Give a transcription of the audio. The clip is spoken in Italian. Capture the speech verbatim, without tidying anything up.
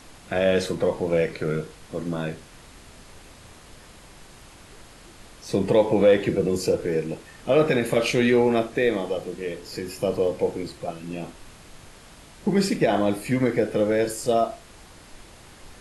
Eh, sono troppo vecchio io, ormai. Sono troppo vecchio per non saperlo. Allora te ne faccio io una a tema, dato che sei stato da poco in Spagna. Come si chiama il fiume che attraversa